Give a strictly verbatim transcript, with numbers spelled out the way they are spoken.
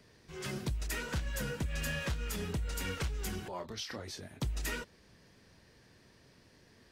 Barbra Streisand.